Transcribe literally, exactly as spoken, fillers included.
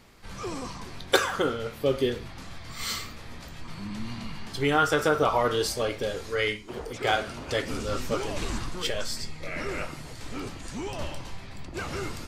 Fuck it. To be honest, that's not the hardest, like, that Ray got decked in the fucking chest.